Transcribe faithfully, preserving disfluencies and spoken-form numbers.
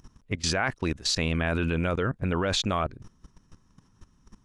"Exactly the same," added another, and the rest nodded.